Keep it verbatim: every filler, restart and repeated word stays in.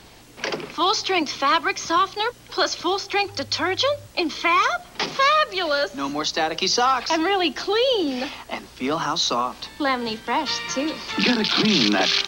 Full-strength fabric softener plus full-strength detergent in Fab? Fabulous! No more staticky socks. And really clean. And feel how soft. Lemony fresh, too. Get a clean that